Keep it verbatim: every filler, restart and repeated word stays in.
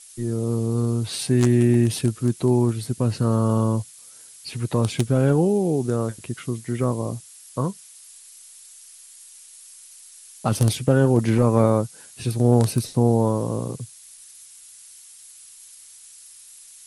Et euh, c'est c'est plutôt, je sais pas, c'est un c'est plutôt un super-héros ou bien quelque chose du genre, euh, hein? Ah, c'est un super-héros du genre, euh, c'est son c'est son euh,